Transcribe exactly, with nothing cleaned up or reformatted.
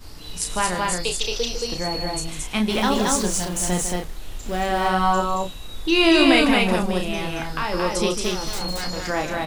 He's flattered the dragon, and the eldest of them said, "Well, you may come with me, and I will take you to the dragon."